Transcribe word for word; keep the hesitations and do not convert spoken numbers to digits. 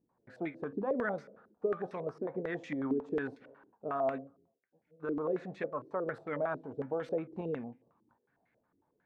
next week. So today we're going to focus on the second issue, which is uh, the relationship of servants to their masters. In verse eighteen,